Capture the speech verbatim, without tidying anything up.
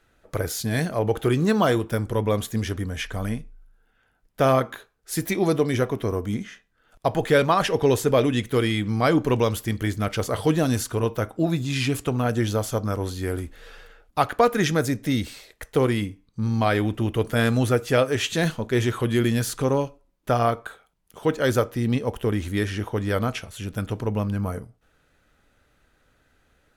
presne, alebo ktorí nemajú ten problém s tým, že by meškali, tak si ty uvedomíš, ako to robíš. A pokiaľ máš okolo seba ľudí, ktorí majú problém s tým prísť na čas a chodia neskoro, tak uvidíš, že v tom nájdeš zásadné rozdiely. Ak patríš medzi tých, ktorí majú túto tému zatiaľ ešte, okay, že chodili neskoro, tak choď aj za tými, o ktorých vieš, že chodia na čas, že tento problém nemajú.